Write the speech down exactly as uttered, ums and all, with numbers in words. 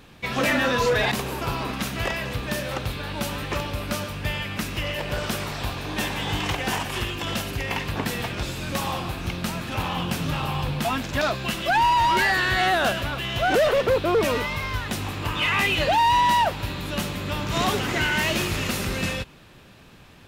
Put into this man. One, go! Woo! Yeah! Woo! Yeah! Woo! Okay!